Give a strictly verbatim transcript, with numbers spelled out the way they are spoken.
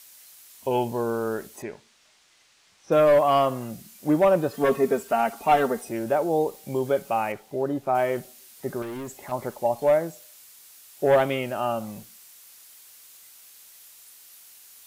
over two. So um, we want to just rotate this back pi over two. That will move it by forty-five degrees counterclockwise. Or I mean, um,